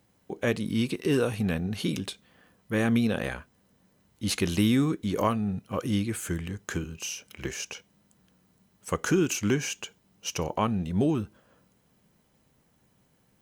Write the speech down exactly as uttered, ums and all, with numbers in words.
at I ikke æder hinanden helt. Hvad jeg mener er, I skal leve i ånden og ikke følge kødets lyst. For kødets lyst står ånden imod,